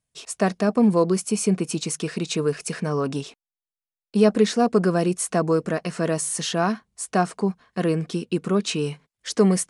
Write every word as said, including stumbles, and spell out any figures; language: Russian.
стартапом в области синтетических речевых технологий. Я пришла поговорить с тобой про эф эр эс США, ставку, рынки и прочее, что мы с